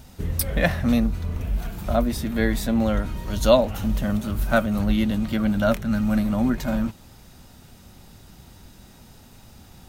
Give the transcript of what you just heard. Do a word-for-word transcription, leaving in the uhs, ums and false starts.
Yeah, I mean, obviously very similar result in terms of having the lead and giving it up and then winning in overtime.